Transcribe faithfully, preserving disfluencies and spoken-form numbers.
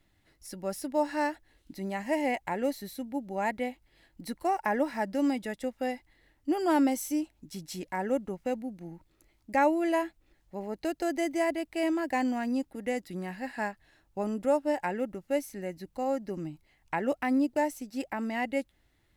Subɔsubɔha, dunyahehe alo susu bubu aɖe, dukɔ alo hadome-dzɔtsoƒe, nunɔamesi, dzidzi alo ɖoƒe bubu. Gawu la, vovototo dede aɖeke maganɔ anyi ku ɖe dunyahehea, ʋɔnudrɔ̃ƒe alo ɖoƒe si le dukɔwo dome alo anyigba si dzi ame aɖe